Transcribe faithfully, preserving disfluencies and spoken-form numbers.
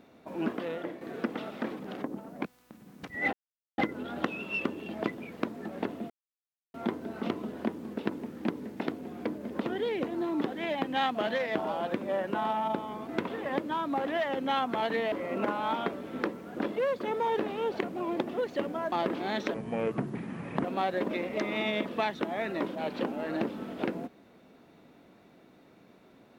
Marina, Marina, Marina, Marina, Marina, Marina,